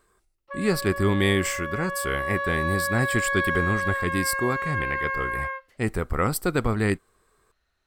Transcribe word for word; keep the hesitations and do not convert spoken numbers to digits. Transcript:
Если ты умеешь драться, это не значит, что тебе нужно ходить с кулаками наготове. Это просто добавляет